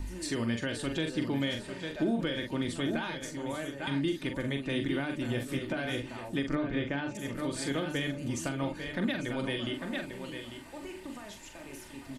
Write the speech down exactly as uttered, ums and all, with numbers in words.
cioè soggetti come Uber con i suoi taxi o Airbnb che permette ai privati di affittare le proprie case, fossero alberghi, stanno cambiando i modelli.